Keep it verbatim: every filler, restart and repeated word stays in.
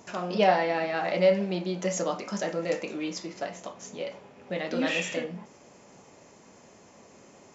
ya ya ya and then maybe that's about it cause I don't dare to take risk with like stocks yet when I don't understand